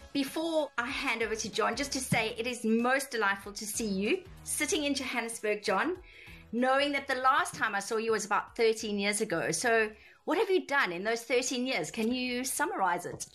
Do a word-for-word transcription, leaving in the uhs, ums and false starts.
before I hand over to John, just to say it is most delightful to see you sitting in Johannesburg, John, knowing that the last time I saw you was about thirteen years ago. So what have you done in those thirteen years? Can you summarize it?